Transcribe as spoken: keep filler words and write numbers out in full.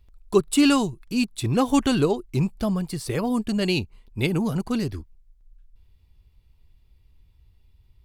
కొచ్చిలో ఈ చిన్న హోటల్లో ఇంత మంచి సేవ ఉంటుందని నేను అనుకోలేదు!